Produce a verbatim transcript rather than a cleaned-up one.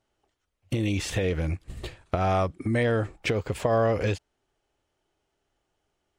in East Haven. Uh, Mayor Joe Cafaro is